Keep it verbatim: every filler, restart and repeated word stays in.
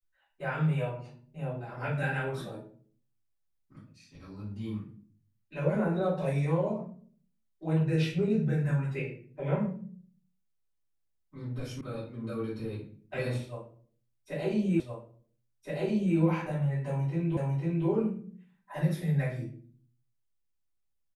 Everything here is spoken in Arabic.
يا عم يلا. يلا يا عم، هبدأ أنا أول سؤال. ماشي يلا اديني. لو إحنا عندنا طيارة والتشميلت بين دولتين، تمام؟ من دش من دولتين. أيوه ماشي. بالظبط. في أي بالظبط في أي واحدة من الدولتين دول الدولتين دول هندفن النجيب.